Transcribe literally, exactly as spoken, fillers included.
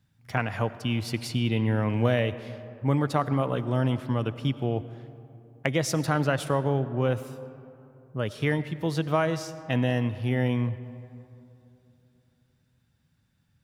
kind of helped you succeed in your own way. When we're talking about like learning from other people, I guess sometimes I struggle with like hearing people's advice and then hearing